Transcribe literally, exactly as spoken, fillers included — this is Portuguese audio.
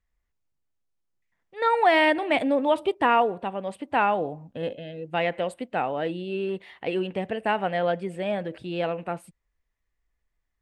Não é no, mé- no, no hospital, tava no hospital, é, é, vai até o hospital. Aí, aí eu interpretava, né, ela dizendo que ela não tá